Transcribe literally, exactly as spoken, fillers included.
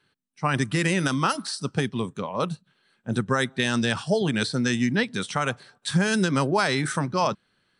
trying to get in amongst the people of God and to break down their holiness and their uniqueness, try to turn them away from God.